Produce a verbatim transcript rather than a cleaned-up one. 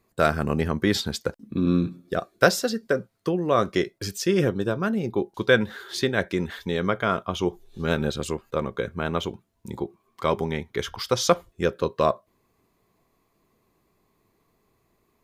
Tämähän on ihan bisnestä. Mm. Ja tässä sitten tullaankin sit siihen, mitä mä niinku, kuten sinäkin, niin en mäkään asu, mä en edes asu, tai okei, okay, mä en asu niinku kaupungin keskustassa. Ja tota,